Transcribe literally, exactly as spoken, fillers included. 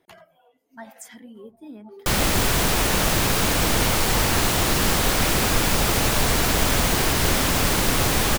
Mae tri dyn